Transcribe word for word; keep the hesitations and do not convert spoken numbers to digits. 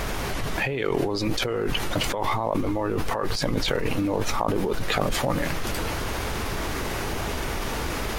Hale was interred at Valhalla Memorial Park Cemetery in North Hollywood, California.